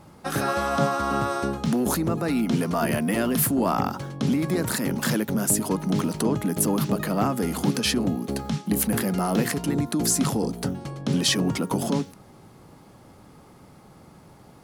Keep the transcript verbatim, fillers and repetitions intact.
ברוכים הבאים למעייני הרפואה. לידיעתכם, חלק מהשיחות מוקלטות לצורך בקרה ואיכות השירות. לפניכם מערכת לניתוב שיחות, לשירות לקוחות,